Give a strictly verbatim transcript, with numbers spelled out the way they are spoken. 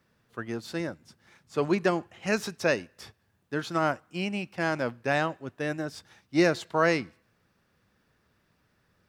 forgives sins. So we don't hesitate. There's not any kind of doubt within us. Yes, pray.